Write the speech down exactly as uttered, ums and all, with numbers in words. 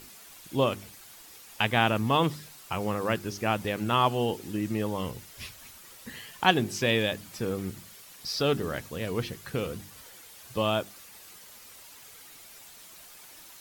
look, I got a month. I want to write this goddamn novel. Leave me alone. I didn't say that to him so directly. I wish I could. But